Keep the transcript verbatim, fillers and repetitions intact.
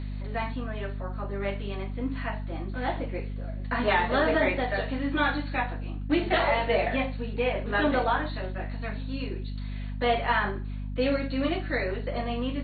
It was actually made of for called the red bee, and it's in Tustin. Oh, that's a great story. I yeah, love that stuff because it's not just scrapbooking. We filmed there. Yes, we did. We Loved filmed it. a lot of shows there because they're huge. But um, they were doing a cruise, and they needed